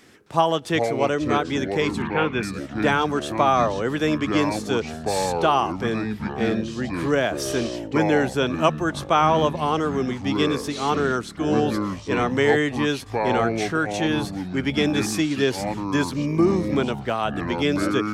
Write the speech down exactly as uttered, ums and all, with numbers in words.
politics or whatever might be the case, there's kind of this downward spiral. Everything begins to stop and, and regress. And when there's an upward spiral of honor, when we begin to see honor in our schools, in our marriages, in our churches, we begin to see this, this movement of God that begins to